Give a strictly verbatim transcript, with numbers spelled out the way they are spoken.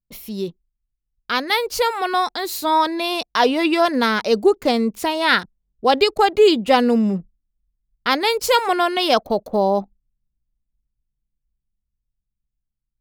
fie. Anankyɛmono nson ne ayoyo na egu kɛntɛn a wɔde kɔdii dwa no mu. Anankyɛmono no yɛ kɔkɔɔ.